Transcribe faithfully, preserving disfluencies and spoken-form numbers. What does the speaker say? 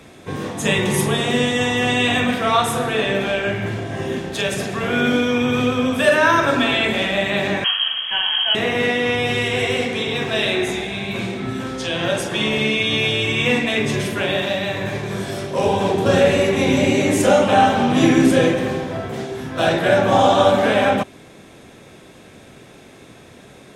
Take a swim across the river just to prove that I'm a man. Hey, being lazy, just being nature's friend. Oh, play me some mountain music like Grandma and Grandpa.